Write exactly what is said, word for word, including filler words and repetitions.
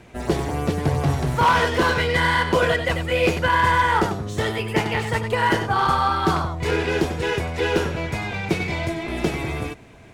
Folle comme une boule de flipper, je zigzague à chaque vent.